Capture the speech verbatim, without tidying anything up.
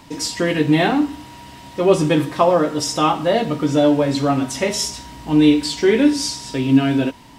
Extruded now. There was a bit of colour at the start there because they always run a test on the extruders, so you know that